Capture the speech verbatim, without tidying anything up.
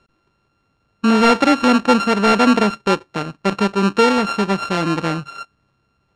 Nosaltres l'hem conservada amb respecte, perquè conté les seves cendres.